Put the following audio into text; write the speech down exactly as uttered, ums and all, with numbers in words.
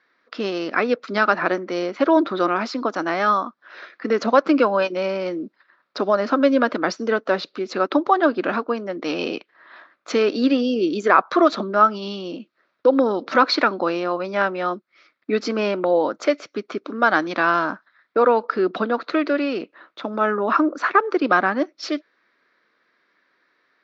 이렇게 아예 분야가 다른데 새로운 도전을 하신 거잖아요. 근데 저 같은 경우에는 저번에 선배님한테 말씀드렸다시피 제가 통번역 일을 하고 있는데 제 일이 이제 앞으로 전망이 너무 불확실한 거예요. 왜냐하면 요즘에 뭐 챗지피티뿐만 아니라 여러 그 번역 툴들이 정말로 한 사람들이 말하는 실